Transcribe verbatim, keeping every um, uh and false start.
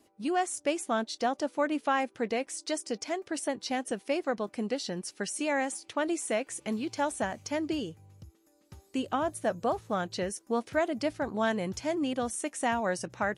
U S space launch Delta forty-five predicts just a ten percent chance of favorable conditions for C R S twenty-six and Eutelsat ten B. The odds that both launches will thread a different one in ten needles six hours apart